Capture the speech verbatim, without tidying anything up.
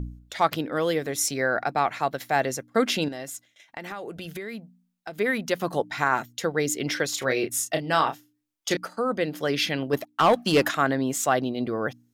talking earlier this year about how the Fed is approaching this and how it would be very a very difficult path to raise interest rates enough to curb inflation without the economy sliding into a